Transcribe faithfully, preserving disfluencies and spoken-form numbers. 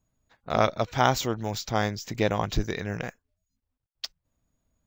uh, a password most times to get onto the internet.